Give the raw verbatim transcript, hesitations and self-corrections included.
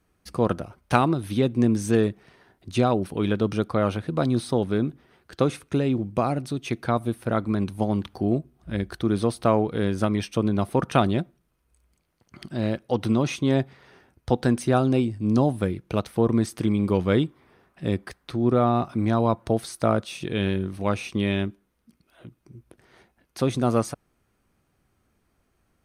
Discorda. Tam w jednym z działów, o ile dobrze kojarzę, chyba newsowym, ktoś wkleił bardzo ciekawy fragment wątku, który został zamieszczony na four chanie odnośnie potencjalnej nowej platformy streamingowej, która miała powstać właśnie coś na zasadzie